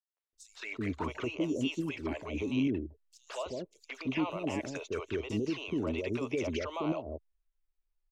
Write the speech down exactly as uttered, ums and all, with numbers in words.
so you can quickly and easily find what you need. Plus, you can count on access to a committed team ready to go the extra mile.